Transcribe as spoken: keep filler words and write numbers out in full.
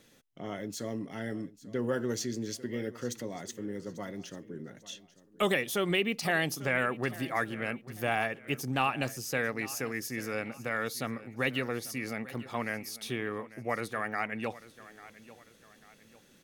Uh, and so I'm, I am the regular season just beginning to crystallize for me as a Biden-Trump rematch. Okay, so maybe Terrence there with the argument that it's not necessarily silly season. There are some regular season components to what is going on, and you'll